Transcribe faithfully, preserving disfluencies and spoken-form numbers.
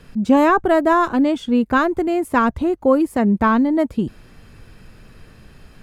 જયાપ્રદા અને શ્રીકાંતને સાથે કોઈ સંતાન નથી.